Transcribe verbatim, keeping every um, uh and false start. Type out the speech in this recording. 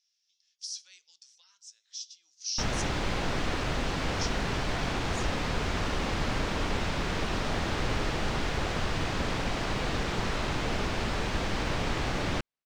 W swej odwadze chrzcił wszystkich.